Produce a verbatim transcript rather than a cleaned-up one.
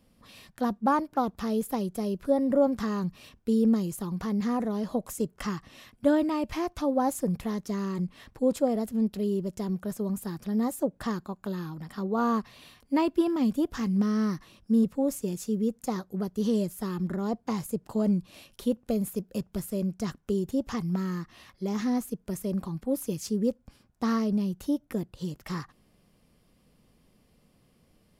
กลับบ้านปลอดภัยใส่ใจเพื่อนร่วมทางปีใหม่สองพันห้าร้อยหกสิบค่ะโดยนายแพทย์ทวัชสุนทราจารย์ผู้ช่วยรัฐมนตรีประจำกระทรวงสาธารณสุขค่ะก็กล่าวนะคะว่าในปีใหม่ที่ผ่านมามีผู้เสียชีวิตจากอุบัติเหตุสามร้อยแปดสิบคนคิดเป็น สิบเอ็ดเปอร์เซ็นต์ จากปีที่ผ่านมาและ ห้าสิบเปอร์เซ็นต์ ของผู้เสียชีวิตตายในที่เกิดเหตุค่ะ